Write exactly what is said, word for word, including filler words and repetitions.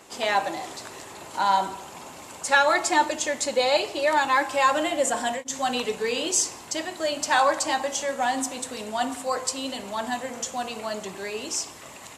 cabinet. Um, tower temperature today here on our cabinet is one hundred twenty degrees. Typically tower temperature runs between one fourteen and one hundred twenty-one degrees.